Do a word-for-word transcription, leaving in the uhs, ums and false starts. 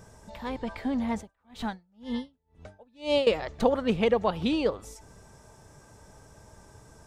Kaiba-kun has a crush on me. Oh yeah, totally head over heels.